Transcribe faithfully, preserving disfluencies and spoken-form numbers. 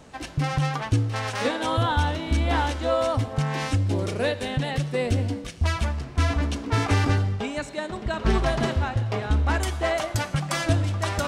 ¿Qué no daría yo por retenerte? Y es que nunca pude dejar de amarte, acaso el intento